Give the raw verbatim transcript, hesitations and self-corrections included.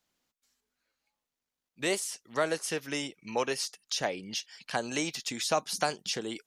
This relatively modest change can lead to substantially